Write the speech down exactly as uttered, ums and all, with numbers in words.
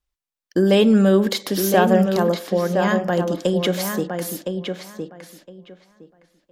Lynn moved to Southern California by the age of six.